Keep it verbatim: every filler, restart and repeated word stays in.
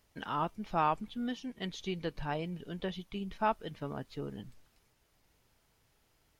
Um Arten Farben zu mischen, entstehen Dateien mit unterschiedlichen Farbinformationen.